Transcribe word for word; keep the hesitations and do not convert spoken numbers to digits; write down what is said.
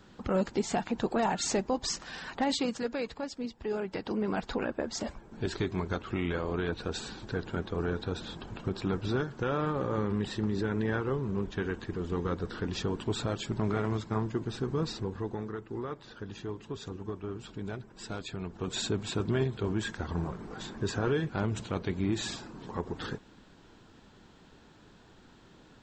პროექტის სახით უკვე არსებობს, რა შეიძლება ითქვას მის პრიორიტეტულ მიმართულებებზე. ეს გეგმა გათვლილია ორი ათას თერთმეტ ორი ათას თხუთმეტ წლებზე და მისი მიზანია რომ ნუ ჯერ ერთი რომ ზოგადად ხელი შეუწყოს საარჩევნო გარემოს გაუმჯობესებას, უფრო კონკრეტულად ხელი შეუწყოს საზოგადოების მხრიდან საარჩევნო პროცესებისადმი დობის გაღრმავებას. ეს არის ამ სტრატეგიის ქვაკუთხედი.